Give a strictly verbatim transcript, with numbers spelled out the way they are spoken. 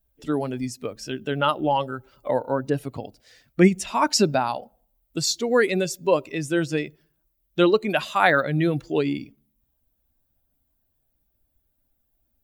through one of these books. They're, they're not longer or, or difficult. But he talks about the story in this book is there's a they're looking to hire a new employee.